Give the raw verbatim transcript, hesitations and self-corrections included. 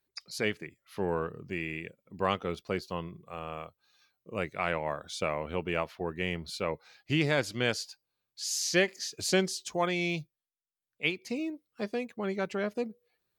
safety for the Broncos, placed on uh, like I R. So he'll be out four games. So he has missed six since twenty eighteen, I think, when he got drafted.